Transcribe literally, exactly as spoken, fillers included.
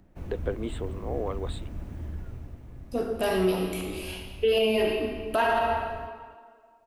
de permisos, ¿no? O algo así. Totalmente. Eh, para